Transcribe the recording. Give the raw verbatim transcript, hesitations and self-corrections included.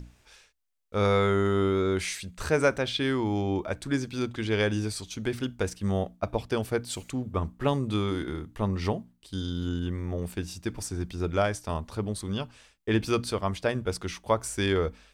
Euh, je suis très attaché au, à tous les épisodes que j'ai réalisés sur Stupéflip parce qu'ils m'ont apporté en fait surtout ben, plein, de, euh, plein de gens qui m'ont félicité pour ces épisodes-là et c'était un très bon souvenir. Et l'épisode sur Rammstein parce que je crois que c'est euh,